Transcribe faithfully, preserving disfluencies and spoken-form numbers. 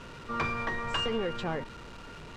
Singer chart.